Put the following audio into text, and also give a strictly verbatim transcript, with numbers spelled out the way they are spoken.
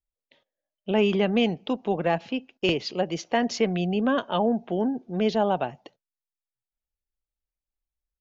L'aïllament topogràfic és la distància mínima a un punt més elevat.